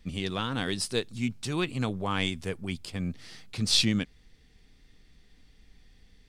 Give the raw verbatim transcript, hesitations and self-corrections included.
here, Lana, is that you do it in a way that we can consume it.